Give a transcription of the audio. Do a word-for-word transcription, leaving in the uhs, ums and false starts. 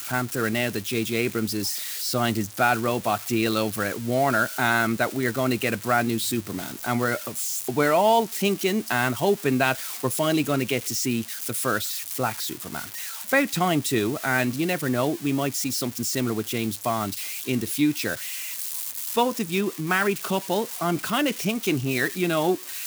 Panther, and now that J J Abrams has signed his Bad Robot deal over at Warner, um, that we are going to get a brand new Superman. And we're we're all thinking and hoping that we're finally going to get to see the first Black Superman. About time too, and you never know, we might see something similar with James Bond in the future. Both of you, married couple, I'm kind of thinking here, you know,